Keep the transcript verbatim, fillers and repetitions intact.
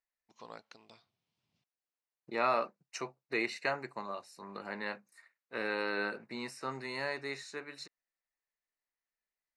bu konu hakkında? Ya çok değişken bir konu aslında. Hani eee, bir insanın dünyayı değiştirebileceği